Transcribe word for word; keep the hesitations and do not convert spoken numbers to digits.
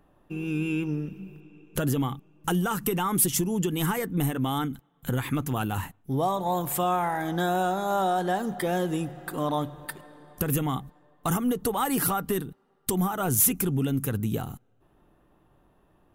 तर्जमा, अल्लाह के नाम से शुरू जो निहायत मेहरबान रहमत वाला है। वरफ़अना लक ज़िक्रक। तर्जमा, और हमने तुम्हारी खातिर तुम्हारा जिक्र बुलंद कर दिया।